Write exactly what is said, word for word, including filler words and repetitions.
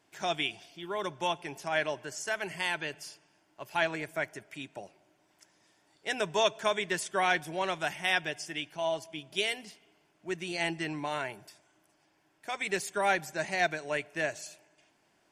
Covey. He wrote a book entitled The Seven Habits of Highly Effective People. In the book, Covey describes one of the habits that he calls begin with the end in mind. Covey describes the habit like this: